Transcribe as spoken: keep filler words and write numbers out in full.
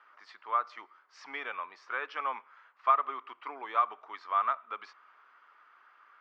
situaciju smirenom i sređenom, farbaju tu trulu jabuku izvana da bi...